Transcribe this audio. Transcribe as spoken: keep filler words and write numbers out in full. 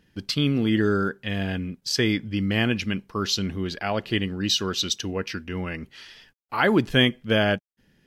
the team leader and, say, the management person who is allocating resources to what you're doing, I would think that